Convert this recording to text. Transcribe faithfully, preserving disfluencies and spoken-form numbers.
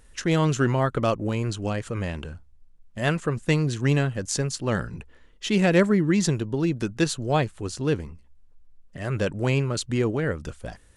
Treon's remark about Wayne's wife Amanda. And from things Rena had since learned, she had every reason to believe that this wife was living, and that Wayne must be aware of the fact.